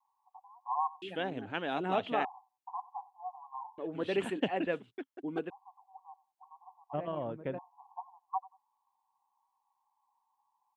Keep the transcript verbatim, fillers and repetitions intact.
مش فاهم حامد انا هطلع هطلع شاعر ومدارس الادب والمدارس اه كان